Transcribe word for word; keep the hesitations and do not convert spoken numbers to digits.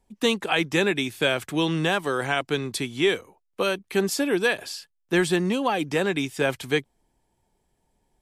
Think identity theft will never happen to you. But consider this. There's a new identity theft victim.